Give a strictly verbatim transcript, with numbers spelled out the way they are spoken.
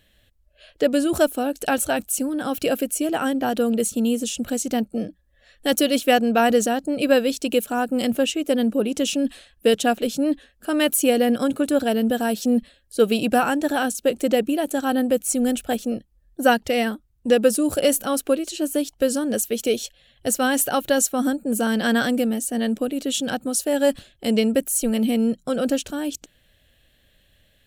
Der Besuch erfolgt als Reaktion auf die offizielle Einladung des chinesischen Präsidenten. Natürlich werden beide Seiten über wichtige Fragen in verschiedenen politischen, wirtschaftlichen, kommerziellen und kulturellen Bereichen sowie über andere Aspekte der bilateralen Beziehungen sprechen, sagte er. Der Besuch ist aus politischer Sicht besonders wichtig. Es weist auf das Vorhandensein einer angemessenen politischen Atmosphäre in den Beziehungen hin und unterstreicht